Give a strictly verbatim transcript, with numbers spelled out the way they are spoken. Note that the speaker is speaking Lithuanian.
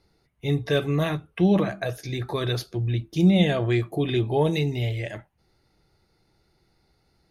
Internatūrą atliko Respublikinėje vaikų ligoninėje.